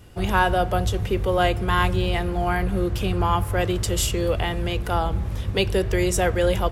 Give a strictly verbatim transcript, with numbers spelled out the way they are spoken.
We had a bunch of people like Maggie and Lauren who came off ready to shoot and make um, make the threes that really helped